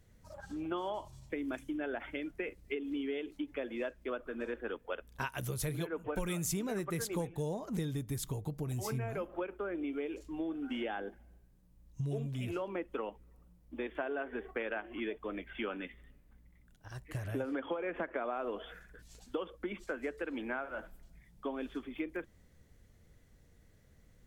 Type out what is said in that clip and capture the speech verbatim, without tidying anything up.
No se imagina la gente el nivel y calidad que va a tener ese aeropuerto. Ah, don Sergio, por encima de Texcoco, de nivel, del de Texcoco, por encima. Un aeropuerto de nivel mundial. mundial. Un kilómetro de salas de espera y de conexiones. Ah, caray. Los mejores acabados. Dos pistas ya terminadas, con el suficiente